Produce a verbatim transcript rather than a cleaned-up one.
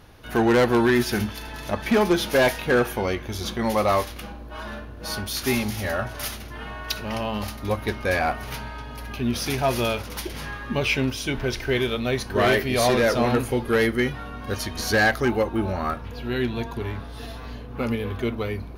for whatever reason. Now peel this back carefully because it's going to let out some steam here. Oh, look at that. Can you see how the mushroom soup has created a nice gravy? Right, you all see that wonderful gravy? That's exactly what we want. It's very liquidy, but I mean in a good way.